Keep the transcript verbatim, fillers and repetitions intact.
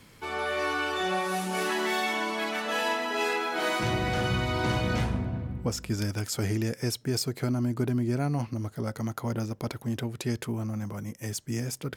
Wasikiza idhaa Kiswahili ya S B S ukiwa na migode migerano, na makala kama kawaida zapata kwenye tovuti yetu anwani ambayo ni s b s dot